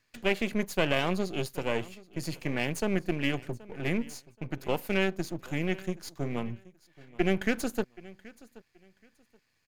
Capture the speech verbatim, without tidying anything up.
spreche ich mit zwei Lions aus Österreich, die sich gemeinsam mit dem Leo-Club Linz um Betroffene des Ukraine-Kriegs kümmern. Binnen kürzester